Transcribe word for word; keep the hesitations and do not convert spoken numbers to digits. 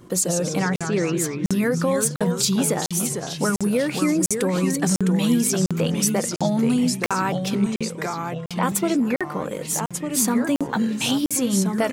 episode in our series, Miracles of Jesus, where we are hearing stories of amazing things that only God can do. That's what a miracle is. Something amazing that